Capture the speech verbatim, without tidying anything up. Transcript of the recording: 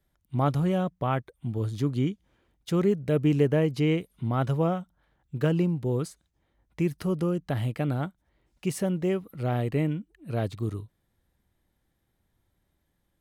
ᱢᱟᱫᱷᱳᱭᱟ ᱯᱟᱴ ᱵᱳᱥᱡᱳᱜᱤ ᱪᱚᱨᱤᱛ ᱫᱟᱹᱵᱤ ᱞᱮᱫᱟᱭ ᱡᱮ ᱢᱟᱫᱷᱳᱭᱟ ᱜᱟᱹᱞᱤᱢ ᱵᱳᱥ ᱛᱤᱨᱛᱷᱚ ᱫᱚᱭ ᱛᱟᱦᱮᱸ ᱠᱟᱱᱟ ᱠᱨᱤᱥᱱᱚᱫᱮᱵᱽ ᱨᱟᱭ ᱨᱮᱱ ᱨᱟᱡᱽᱜᱩᱨᱩ ᱾